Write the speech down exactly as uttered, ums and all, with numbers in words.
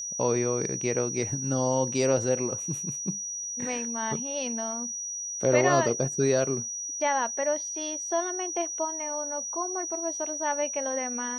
Obvio, obvio, quiero que no quiero hacerlo. Me imagino. Pero Pero bueno, toca estudiarlo. ya va, pero si solamente expone uno, ¿cómo el profesor sabe que los demás